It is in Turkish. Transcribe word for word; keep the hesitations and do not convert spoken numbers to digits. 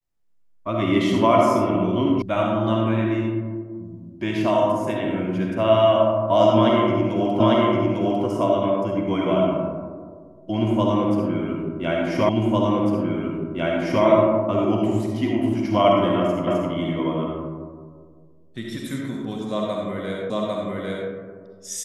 Aga yaşı var sanırım onun. Ben bundan böyle bir beş altı sene önce ta Almanya Ligi'nde orta, Almanya Ligi'nde orta sahadan attığı bir gol vardı. Onu falan hatırlıyorum. Yani şu an onu falan hatırlıyorum. Yani şu an abi otuz iki otuz üç vardır en az gibi, az gibi geliyor bana. Peki Türk futbolculardan böyle, futbolculardan böyle